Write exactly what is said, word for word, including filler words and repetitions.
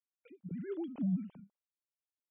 Numéro douze.